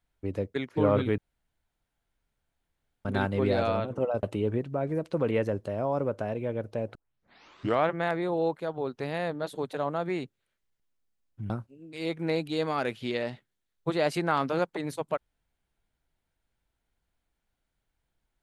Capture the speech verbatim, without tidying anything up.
अभी तक फिर बिल्कुल और बिल्कुल। कोई बनाने भी बिल्कुल आता हूँ ना, यार। थोड़ा आती है फिर, बाकी सब तो बढ़िया चलता है। और बता यार क्या करता है तू? यार मैं अभी वो क्या बोलते हैं, मैं सोच रहा हूँ ना अभी, हाँ। एक नई गेम आ रखी है, कुछ ऐसी नाम था, प्रिंस ऑफ